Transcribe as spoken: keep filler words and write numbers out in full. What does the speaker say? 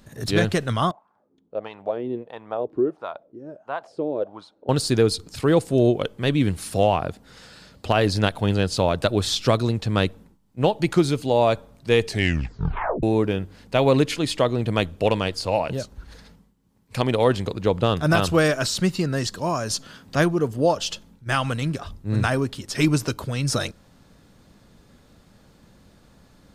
It's yeah. about getting them up. I mean, Wayne and, and Mal proved that. Yeah. That side was... Honestly, there was three or four, maybe even five players in that Queensland side that were struggling to make... Not because of, like, their team good, and they were literally struggling to make bottom eight sides. Yep. Coming to Origin got the job done. And that's um, where a Smithy and these guys, they would have watched Mal Meninga when mm. they were kids. He was the Queensland